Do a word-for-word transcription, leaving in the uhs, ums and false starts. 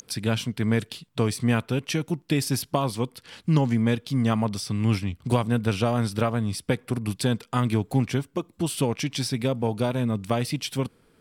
сегашните мерки. Той смята, че ако те се спазват, нови мерки няма да са нужни. Главният държавен здравен инспектор, доцент Ангел Кунчев, пък посочи, че сега България е на двадесет и четвърто